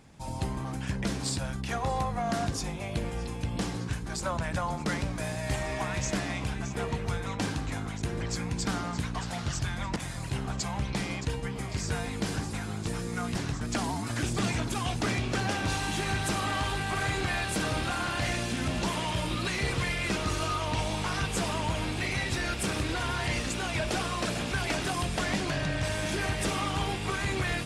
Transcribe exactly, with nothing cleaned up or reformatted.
Insecurity, cause no, they don't bring me. Why say I never will? Cause every two times I hold it still. I don't need for you to say, cause no, you don't. Cause no, you don't bring me. You don't bring me to life. You won't leave me alone. I don't need you tonight. Cause no, you don't. No, you don't bring me. You don't bring me